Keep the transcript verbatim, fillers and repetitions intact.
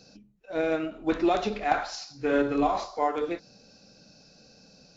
um, with Logic Apps, the, the last part of it,